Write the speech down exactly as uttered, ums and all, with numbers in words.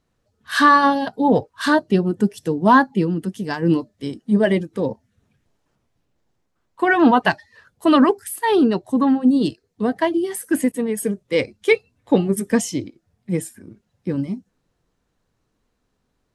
はを、はって読むときとわって読むときがあるのって言われると、これもまた、このろくさいの子供に分かりやすく説明するって結構難しいですよね。